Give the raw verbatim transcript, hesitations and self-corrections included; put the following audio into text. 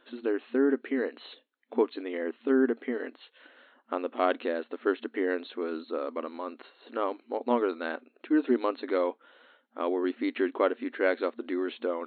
This is their third appearance, quotes in the air, third appearance on the podcast. The first appearance was uh, about a month, no, longer than that, two or three months ago, uh, where we featured quite a few tracks off the Doer Stone.